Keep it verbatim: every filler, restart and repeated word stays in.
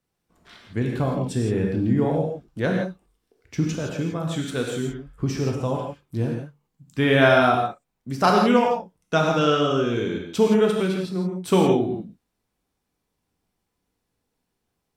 Velkommen til det nye år. Ja. tyve treogtyve var tyve treogtyve. Who should have thought? Ja. Det er... Vi starter et nyt år. Der har været øh, to nytårsspecials nu. To...